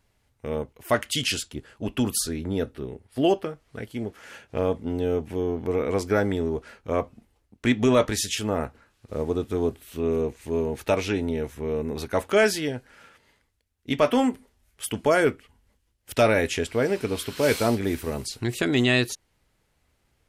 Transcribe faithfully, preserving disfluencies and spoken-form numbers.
Фактически у Турции нет флота, Акимов разгромил его. Была пресечена вот это вот вторжение в Закавказье. И потом вступают, вторая часть войны, когда вступают Англия и Франция. И все меняется.